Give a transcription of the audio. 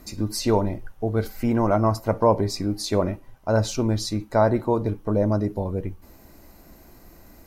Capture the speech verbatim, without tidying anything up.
istituzione o perfino la nostra propria istituzione ad assumersi il carico del problema dei poveri.